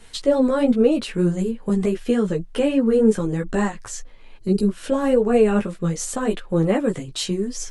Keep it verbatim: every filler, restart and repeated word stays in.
They'll mind me truly when they feel the gay wings on their backs, and do fly away out of my sight whenever they choose.